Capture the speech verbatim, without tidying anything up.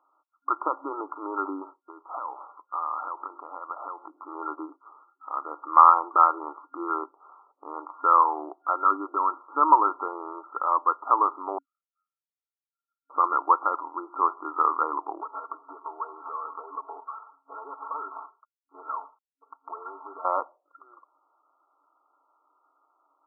protecting the community is health, uh, helping to have a healthy community uh, that's mind, body, and spirit. And so I know you're doing similar things, uh, but tell us more from it. What type of resources are available? What type of giveaways are available? And I guess first, you know, where is it at?